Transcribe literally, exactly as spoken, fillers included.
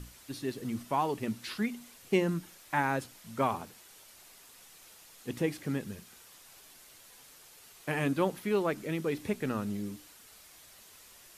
this is and you followed him, treat him as God. It takes commitment. And don't feel like anybody's picking on you